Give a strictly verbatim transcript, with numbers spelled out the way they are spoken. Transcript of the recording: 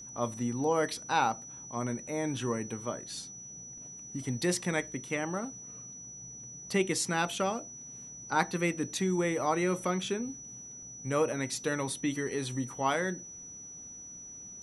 of the Lorex app on an Android device. You can disconnect the camera, take a snapshot, activate the two-way audio function. Note an external speaker is required.